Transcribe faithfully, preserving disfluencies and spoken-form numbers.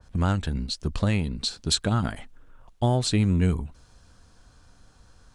The mountains, the plains, the sky, all seemed new.